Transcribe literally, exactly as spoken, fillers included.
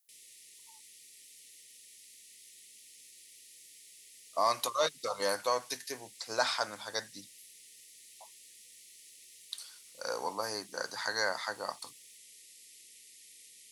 اه انت رايتر يعني بتقعد تكتب وبتلحن الحاجات دي. آه والله ده- دي حاجة حاجة اعتقد.